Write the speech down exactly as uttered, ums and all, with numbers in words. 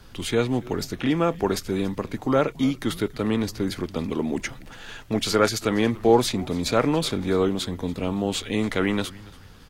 entusiasmo por este clima, por este día en particular, y que usted también esté disfrutándolo mucho. Muchas gracias también por sintonizarnos. El día de hoy nos encontramos en cabinas